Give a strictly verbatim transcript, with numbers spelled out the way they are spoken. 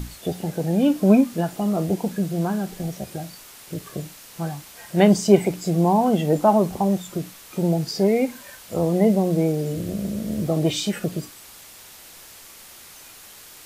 Question économique, oui, la femme a beaucoup plus de mal à trouver sa place, je trouve. Voilà. Même si effectivement, je vais pas reprendre ce que tout le monde sait, euh, on est dans des dans des chiffres qui